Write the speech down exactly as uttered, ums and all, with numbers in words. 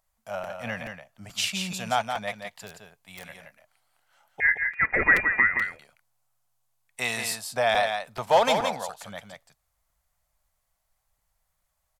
uh, internet. internet. The machines, machines are not, not connected, connected to the internet. internet. Is, is that the voting, voting rolls are connected. connected.